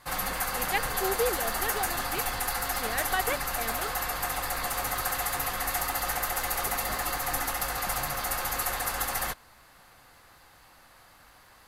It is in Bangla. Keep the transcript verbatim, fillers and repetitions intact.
এটা খুবই লজ্জাজনক যে শেয়ার বাজার এমন